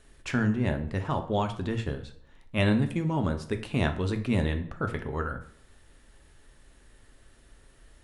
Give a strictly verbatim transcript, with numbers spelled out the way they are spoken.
turned in to help wash the dishes, and in a few moments the camp was again in perfect order.